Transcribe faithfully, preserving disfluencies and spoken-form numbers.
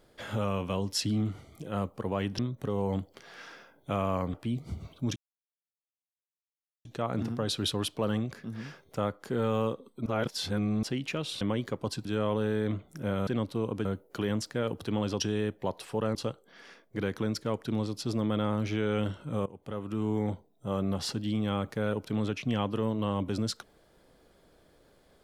velcí provider pro P, tomu říká Enterprise Resource Planning, mm-hmm. tak uh, celý čas nemají kapacitu, dělali uh, na to, aby klientské optimalizaci platformce, kde klientská optimalizace znamená, že uh, opravdu uh, nasadí nějaké optimalizační jádro na business